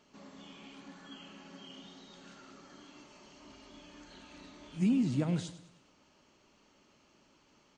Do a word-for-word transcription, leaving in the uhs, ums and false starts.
These youngsters